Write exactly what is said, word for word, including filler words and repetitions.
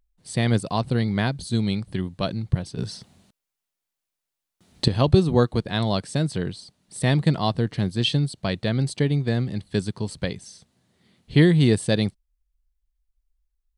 Sam is authoring map zooming through button presses. To help his work with analog sensors, Sam can author transitions by demonstrating them in physical space. Here he is setting